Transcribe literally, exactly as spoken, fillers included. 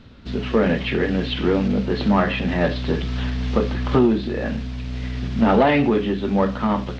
the furniture in this room that this Martian has to put the clues in. Now, language is a more complicated